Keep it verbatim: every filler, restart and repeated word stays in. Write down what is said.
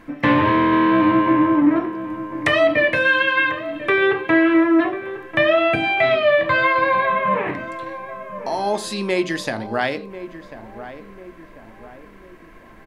All C major sounding, right?